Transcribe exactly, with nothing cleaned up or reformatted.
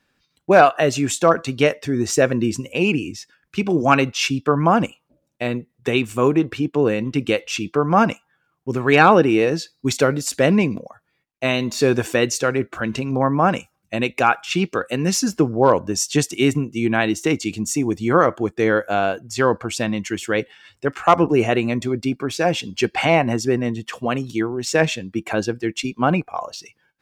Well, as you start to get through the seventies and eighties, people wanted cheaper money, and they voted people in to get cheaper money. Well, the reality is we started spending more. And so the Fed started printing more money and it got cheaper. And this is the world. This just isn't the United States. You can see with Europe, with their uh, zero percent interest rate, they're probably heading into a deep recession. Japan has been into a twenty-year recession because of their cheap money policy.